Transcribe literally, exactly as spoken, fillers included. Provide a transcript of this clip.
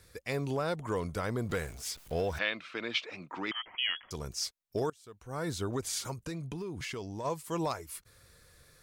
and lab-grown diamond bands, all hand-finished and great excellence. Or surprise her with something blue she'll love for life.